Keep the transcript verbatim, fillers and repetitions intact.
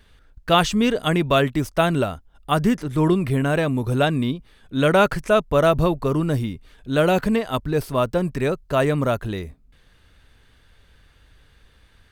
काश्मीर आणि बाल्टिस्तानला आधीच जोडून घेणाऱ्या मुघलांनी लडाखचा पराभव करूनही लडाखने आपले स्वातंत्र्य कायम राखले.